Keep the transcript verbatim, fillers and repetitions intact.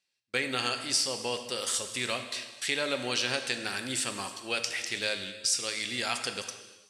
بينها إصابات خطيرة خلال مواجهات عنيفة مع قوات الاحتلال الإسرائيلي عقب